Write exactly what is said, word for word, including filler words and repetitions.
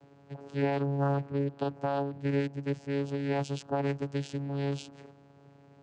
Vergonha total, direito de defesa e essas quarenta testemunhas.